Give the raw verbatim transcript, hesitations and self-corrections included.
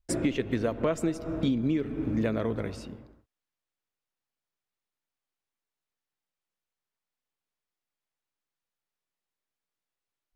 обеспечат безопасность и мир для народа России.